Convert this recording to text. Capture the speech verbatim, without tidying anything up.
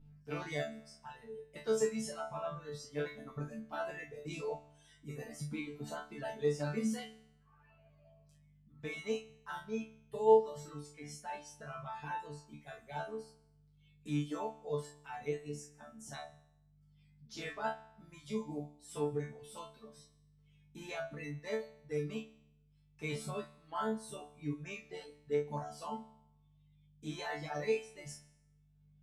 Gloria a Dios. Aleluya. Entonces dice la palabra del Señor en el nombre del Padre, del Hijo y del Espíritu Santo. Y la iglesia dice: venid a mí todos los que estáis trabajados y cargados, y yo os haré descansar. Llevad mi yugo sobre vosotros y aprended de mí, que soy manso y humilde de corazón, y hallaréis descanso